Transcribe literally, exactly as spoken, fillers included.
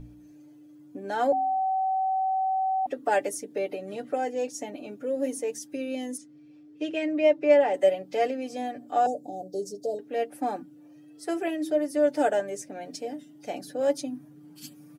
Now to participate in new projects and improve his experience, he can be appear either in television or on digital platform. So friends, what is your thought on this comment here? Thanks for watching.